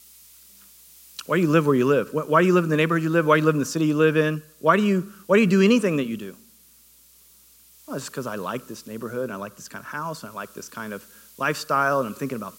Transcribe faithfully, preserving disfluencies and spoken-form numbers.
Why do you live where you live? Why do you live in the neighborhood you live? Why do you live in the city you live in? Why do you, why do you do anything that you do? Well, it's because I like this neighborhood, and I like this kind of house, and I like this kind of lifestyle, and I'm thinking about